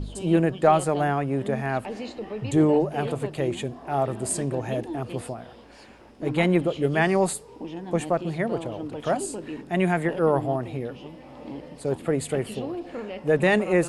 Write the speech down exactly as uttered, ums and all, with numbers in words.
unit does allow you to have dual amplification out of the single head amplifier. Again, you've got your manual push button here, which I'll depress, and you have your error horn here. So it's pretty straightforward. There then is